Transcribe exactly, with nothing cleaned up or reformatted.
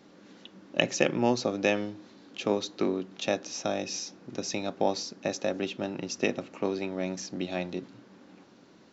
except most of them chose to chastise the Singapore's establishment instead of closing ranks behind it